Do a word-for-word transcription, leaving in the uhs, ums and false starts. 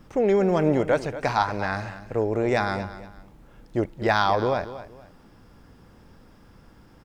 พรุ่งนี้วันวันหยุดราชการนะรู้หรือยังหยุดยาวด้วย